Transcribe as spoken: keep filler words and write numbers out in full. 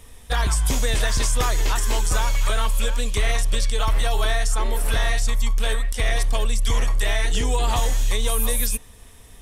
Dice, two bands, that shit slight. I smoke Zop, but I'm flipping gas. Bitch, get off your ass. I'm a flash. If you play with cash, police do the dash. You a hoe, and your niggas